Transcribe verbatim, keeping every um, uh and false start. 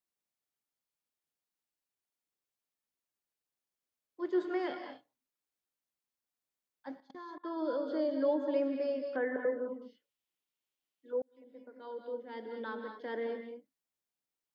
कुछ उसमें अ, अच्छा तो उसे लो फ्लेम पे कर लो कुछ लो फ्लेम पे पकाओ तो शायद वो ना कच्चा रहे।